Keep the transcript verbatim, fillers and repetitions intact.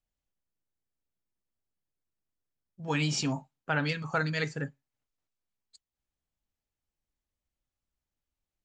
Buenísimo. Para mí el mejor anime de la historia.